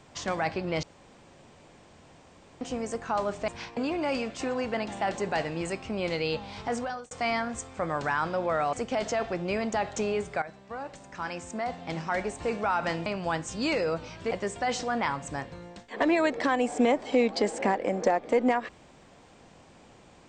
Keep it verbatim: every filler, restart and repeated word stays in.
recognition. Country Music Hall of Fame, and you know you've truly been accepted by the music community as well as fans from around the world. To catch up with new inductees Garth Brooks, Connie Smith, and Hargus Pig Robin wants you at the special announcement. I'm here with Connie Smith, who just got inducted. Now,